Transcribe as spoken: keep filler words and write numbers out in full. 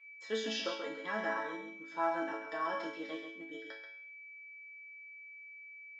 zwischenstoppe in Herne ein und fahren ab da den direkten Weg.